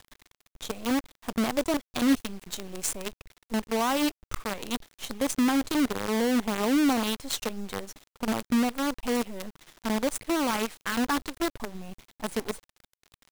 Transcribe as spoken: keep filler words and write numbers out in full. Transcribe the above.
Jane had never done anything for Julie's sake, and why, pray, should this mountain girl loan her own money to strangers who might never repay her and risk her life and that of her pony, as it was